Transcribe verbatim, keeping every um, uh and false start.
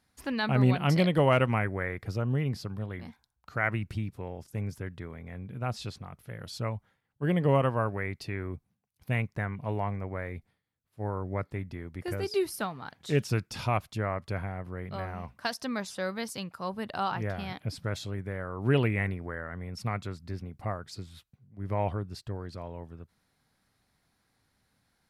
What's the number I mean, one I'm going to go out of my way because I'm reading some really yeah. crabby people, things they're doing, and that's just not fair. So we're going to go out of our way to thank them along the way for what they do because they do so much. It's a tough job to have right oh, now. Customer service in COVID, oh, I yeah, can't. Especially there, or really anywhere. I mean, it's not just Disney parks. It's, we've all heard the stories all over the